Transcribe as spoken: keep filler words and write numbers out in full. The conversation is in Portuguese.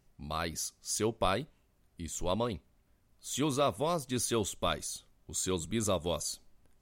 mais seu pai e sua mãe. Se os avós de seus pais, os seus bisavós,